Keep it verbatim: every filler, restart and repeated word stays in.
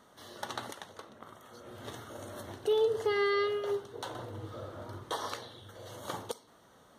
Ding dong.